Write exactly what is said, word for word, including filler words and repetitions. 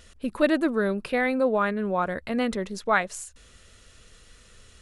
He quitted the room carrying the wine and water and entered his wife's.